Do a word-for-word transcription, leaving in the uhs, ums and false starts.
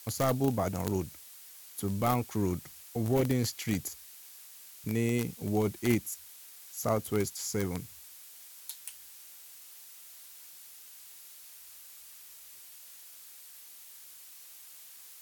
Osabo Ibadan Road to Bank Road, Warden Street ní Ward eight, Southwest seven.